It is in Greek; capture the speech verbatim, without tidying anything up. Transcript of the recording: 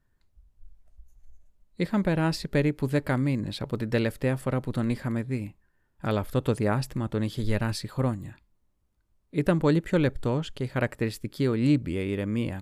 Είχαν περάσει περίπου δέκα μήνες από την τελευταία φορά που τον είχαμε δει, αλλά αυτό το διάστημα τον είχε γεράσει χρόνια. Ήταν πολύ πιο λεπτός και η χαρακτηριστική ολύμπια ηρεμία